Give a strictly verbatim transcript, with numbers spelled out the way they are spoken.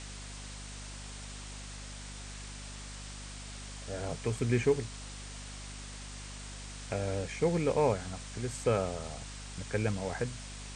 آه، تقصد لي شغل؟ آه، شغل اه يعني كنت لسه متكلم مع واحد